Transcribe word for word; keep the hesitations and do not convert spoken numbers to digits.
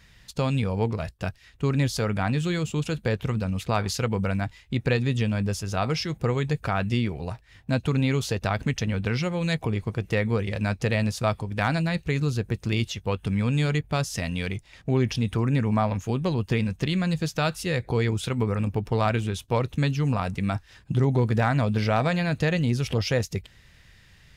Stoni ovog leta. Turnir se organizuje u susret Petrovdanu slavi Srbobrana i predviđeno je da se završi u prvoj dekadi jula. Na turniru se takmičenje održava u nekoliko kategorija. Na terene svakog dana najpre izlaze petlići, potom juniori pa seniori. Ulični turnir u malom fudbalu tri na tri manifestacija je koja u Srbobranu popularizuje sport među mladima. Drugog dana održavanja na teren je izašlo šest ekipa.